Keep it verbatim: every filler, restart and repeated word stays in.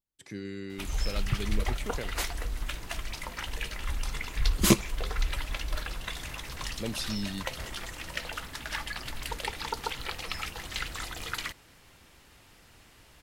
que ça a l'air d'une anime affectueux quand même. Même si...